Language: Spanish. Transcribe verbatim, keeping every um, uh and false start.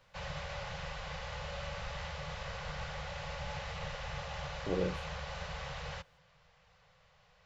A ver.